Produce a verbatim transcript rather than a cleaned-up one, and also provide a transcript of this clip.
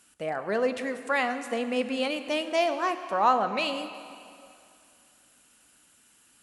They are really true friends. They may be anything they like for all of me.